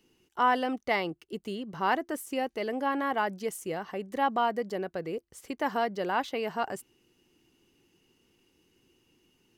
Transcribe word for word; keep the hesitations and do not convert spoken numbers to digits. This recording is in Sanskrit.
आलम् टैङ्क् इति भारतस्य तेलङ्गाना राज्यस्य हैदराबाद जनपदे स्थितः जलाशयः अस्ति।